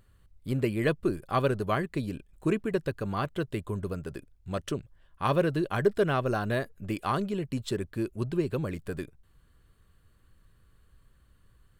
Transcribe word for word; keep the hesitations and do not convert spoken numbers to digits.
இந்த இழப்பு அவரது வாழ்க்கையில் குறிப்பிடத்தக்க மாற்றத்தைக் கொண்டு வந்தது மற்றும் அவரது அடுத்த நாவலான தி ஆங்கில டீச்சருக்கு உத்வேகம் அளித்தது.